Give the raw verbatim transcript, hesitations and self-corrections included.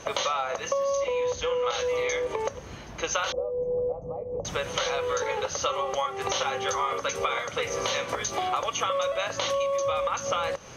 Goodbye, this is see you soon, my dear. Cause I love you and I'd like to spend forever in the subtle warmth inside your arms like fireplaces, embers. I will try my best to keep you by my side.